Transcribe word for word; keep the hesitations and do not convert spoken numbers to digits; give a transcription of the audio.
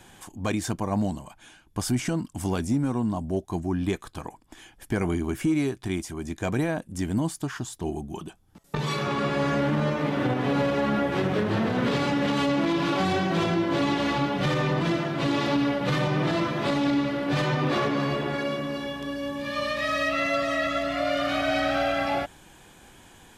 Бориса Парамонова посвящен Владимиру Набокову лектору. Впервые в эфире третьего декабря девяносто шестого года.